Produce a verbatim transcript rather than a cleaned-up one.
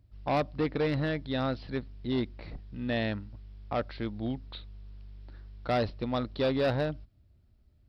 आप देख रहे हैं कि यहाँ सिर्फ एक नेम एट्रीब्यूट का इस्तेमाल किया गया है।